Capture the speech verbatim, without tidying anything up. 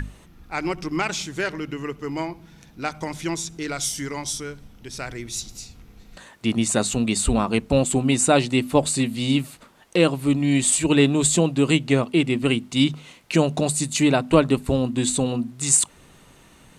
à notre marche vers le développement, la confiance et l'assurance de sa réussite. Denis Sassou Nguesso, en réponse au message des forces vives, est revenu sur les notions de rigueur et de vérité qui ont constitué la toile de fond de son discours.